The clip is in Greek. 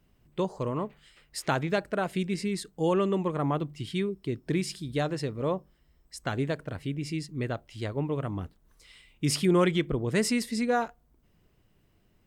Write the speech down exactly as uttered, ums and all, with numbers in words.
το χρόνο στα δίδακτρα φοιτησης όλων των προγραμμάτων πτυχίου και τρεις χιλιάδες ευρώ στα δίδακτρα φοιτησης μεταπτυχιακών προγραμμάτων. Ισχύουν όροι και προϋποθέσεις φυσικά.